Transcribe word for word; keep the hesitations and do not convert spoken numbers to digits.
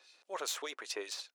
What a sweep it is.